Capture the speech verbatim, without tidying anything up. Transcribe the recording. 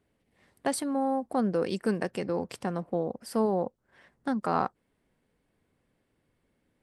私も今度行くんだけど、北の方。そう。なんか、